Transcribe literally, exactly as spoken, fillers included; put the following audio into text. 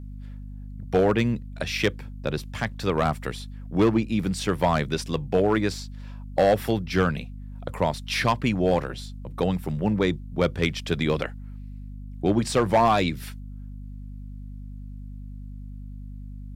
boarding a ship that is packed to the rafters. Will we even survive this laborious, awful journey across choppy waters of going from one web page to the other? Will we survive?